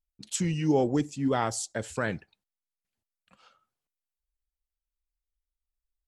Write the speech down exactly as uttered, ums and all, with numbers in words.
to you or with you as a friend.